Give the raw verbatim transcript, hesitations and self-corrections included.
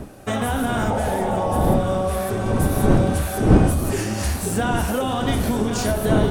زهرانی کوچه